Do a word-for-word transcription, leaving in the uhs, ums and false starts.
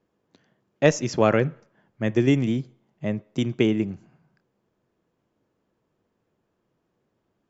S Iswaran Madeleine Lee and Tin Pei Ling